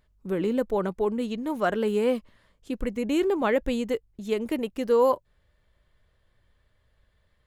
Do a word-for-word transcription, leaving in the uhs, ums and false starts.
வெளில போன பொண்ணு இன்னும் வரலையே, இப்படி திடீர்னு மழை பெய்யுது, எங்க நிக்குதோ?